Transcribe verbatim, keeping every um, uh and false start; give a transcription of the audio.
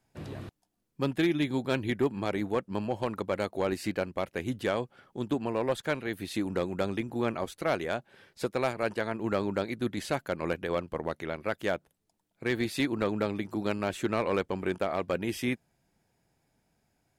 Menteri Lingkungan Hidup Mary Watt memohon kepada koalisi dan Partai Hijau untuk meloloskan revisi Undang-Undang Lingkungan Australia setelah rancangan undang-undang itu disahkan oleh Dewan Perwakilan Rakyat. Revisi Undang-Undang Lingkungan Nasional oleh pemerintah Albanisi